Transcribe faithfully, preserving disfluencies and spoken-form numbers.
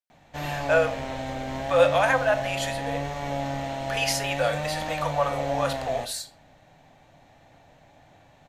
Um, but I haven't had any issues with it. P C though, this has been called one of the worst ports.